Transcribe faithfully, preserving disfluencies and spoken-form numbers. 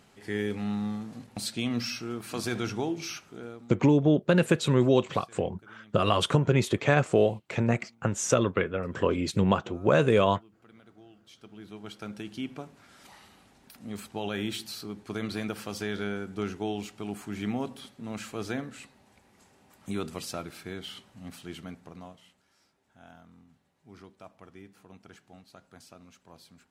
The global benefits and rewards platform that allows companies to care for, connect and celebrate their employees no matter where they are. E o futebol é isto, podemos ainda fazer dois golos pelo Fujimoto, não os fazemos, e o adversário fez, infelizmente para nós. Um, o jogo está perdido, foram três pontos, há que pensar nos próximos.